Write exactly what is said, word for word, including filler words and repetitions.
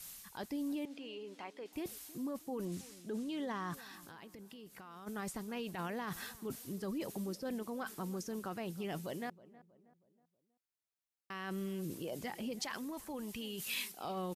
À, tuy nhiên thì hình thái thời tiết mưa phùn đúng như là à, anh Tuấn Kỳ có nói sáng nay, đó là một dấu hiệu của mùa xuân đúng không ạ? Và mùa xuân có vẻ như là vẫn À, hiện trạng mưa phùn thì uh,